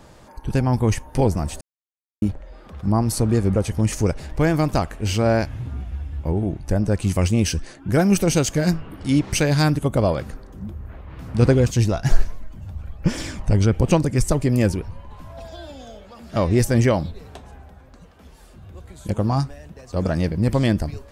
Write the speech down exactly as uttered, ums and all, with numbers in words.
Tutaj mam kogoś poznać. I mam sobie wybrać jakąś furę. Powiem wam tak, że... O, ten to jakiś ważniejszy. Gram już troszeczkę i przejechałem tylko kawałek. Do tego jeszcze źle. Także początek jest całkiem niezły. O, jest ten ziom. Jak on ma? Dobra, nie wiem, nie pamiętam.